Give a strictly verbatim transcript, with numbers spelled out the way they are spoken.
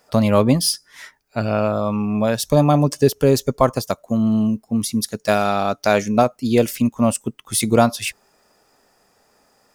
Tony Robbins. Uh, spune mai multe despre, despre partea asta, cum, cum simți că te-a, te-a ajutat, el fiind cunoscut cu siguranță și